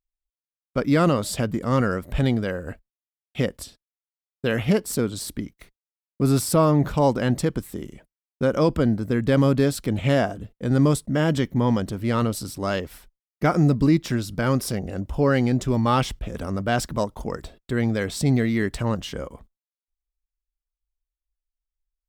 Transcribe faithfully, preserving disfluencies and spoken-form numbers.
But Janos had the honor of penning their hit. Their hit, so to speak, was a song called Antipathy that opened their demo disc and had, in the most magic moment of Janos's life, gotten the bleachers bouncing and pouring into a mosh pit on the basketball court during their senior year talent show.